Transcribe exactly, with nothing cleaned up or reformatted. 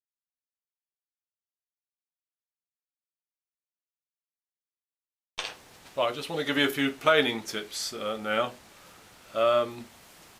Right, I just want to give you a few planing tips uh, now. Um,